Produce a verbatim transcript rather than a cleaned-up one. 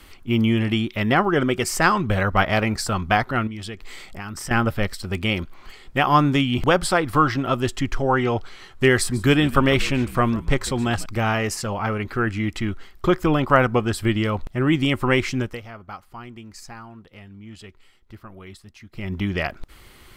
in Unity, and now we're going to make it sound better by adding some background music and sound effects to the game. Now on the website version of this tutorial, there's some good information from the Pixel Nest guys, so I would encourage you to click the link right above this video and read the information that they have about finding sound and music, different ways that you can do that.